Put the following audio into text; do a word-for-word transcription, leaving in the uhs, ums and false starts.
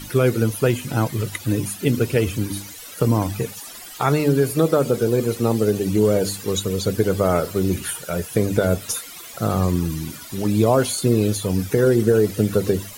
global inflation outlook and its implications for markets? I mean, there's no doubt that the latest number in the U S was, was a bit of a relief. I think that um, we are seeing some very, very tentative